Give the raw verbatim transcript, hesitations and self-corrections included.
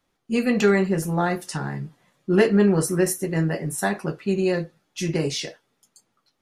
Even during his lifetime, Littmann was listed in the Encyclopaedia Judaica.